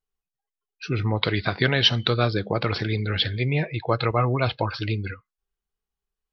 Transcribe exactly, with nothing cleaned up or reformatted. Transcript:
Sus motorizaciones son todas de cuatro cilindros en línea y cuatro válvulas por cilindro.